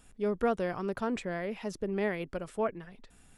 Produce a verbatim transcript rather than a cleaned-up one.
Your brother, on the contrary, has been married but a fortnight.